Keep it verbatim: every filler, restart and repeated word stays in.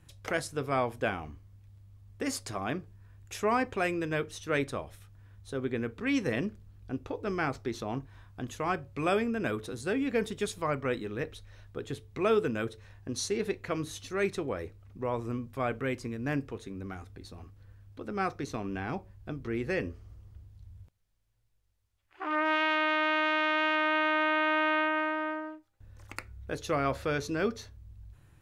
press the valve down. This time, try playing the note straight off. So we're going to breathe in and put the mouthpiece on and try blowing the note as though you're going to just vibrate your lips, but just blow the note and see if it comes straight away rather than vibrating and then putting the mouthpiece on. Put the mouthpiece on now and breathe in. Let's try our first note.